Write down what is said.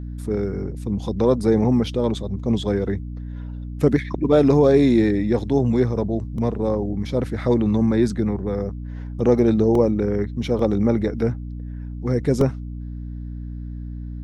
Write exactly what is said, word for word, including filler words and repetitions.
في في المخدرات زي ما هم اشتغلوا ساعة ما كانوا صغيرين. فبيحاولوا بقى اللي هو ايه ياخدوهم ويهربوا مرة، ومش عارف يحاولوا ان هم يسجنوا الر- الراجل اللي هو اللي مشغل الملجأ ده، وهكذا.